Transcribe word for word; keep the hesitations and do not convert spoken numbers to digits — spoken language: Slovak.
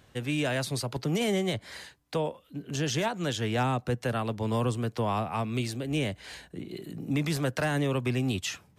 vy a ja som sa potom, nie, nie, nie, to, že žiadne, že ja, Peter alebo Noro sme to a, a my sme, nie, my by sme traja neurobili nič.